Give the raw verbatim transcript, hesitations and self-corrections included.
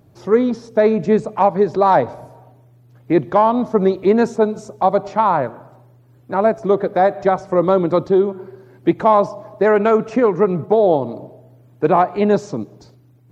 three stages of his life. He had gone from the innocence of a child. Now let's look at that just for a moment or two, because there are no children born that are innocent.